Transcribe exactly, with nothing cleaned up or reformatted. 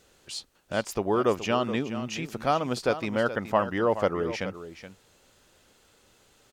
That's the word That's of the John word Newton, of John Chief Newton, Economist Chief at the American, at the American Farm, Farm Bureau, Bureau Federation. Federation.